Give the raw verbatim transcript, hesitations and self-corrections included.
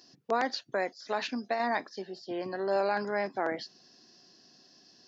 Widespread slash and burn activity in the lowland rainforest.